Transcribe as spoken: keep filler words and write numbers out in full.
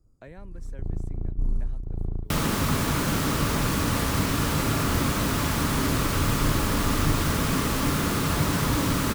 ꯑꯌꯥꯝꯕ ꯁꯔꯚꯤꯁꯁꯤꯡꯅ ꯅꯍꯥꯛꯅ ꯐꯣꯇꯣ